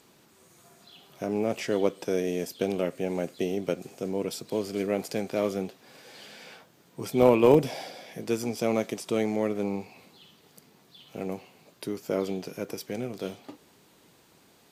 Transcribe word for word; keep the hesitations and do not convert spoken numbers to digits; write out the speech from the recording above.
I'm not sure what the spindle R P M might be, but the motor supposedly runs ten thousand with no load. It doesn't sound like it's doing more than, I don't know, two thousand at the spindle. The